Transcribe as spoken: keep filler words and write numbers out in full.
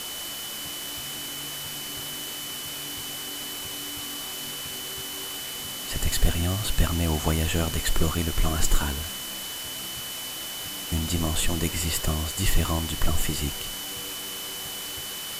Cette expérience permet aux voyageurs d'explorer le plan astral, une dimension d'existence différente du plan physique.